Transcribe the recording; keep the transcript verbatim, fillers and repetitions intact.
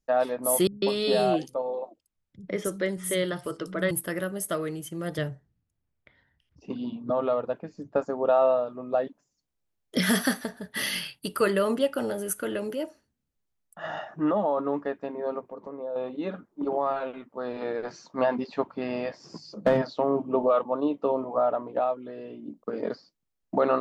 sociales, ¿no? Postear y Sí, todo. eso pensé, la foto para Instagram está buenísima ya. Sí, no, la verdad que sí está asegurada los likes. ¿Y Colombia? ¿Conoces Colombia? No, nunca he tenido la oportunidad de ir. Igual, pues me han dicho que es, es un lugar bonito, un lugar amigable y pues, bueno,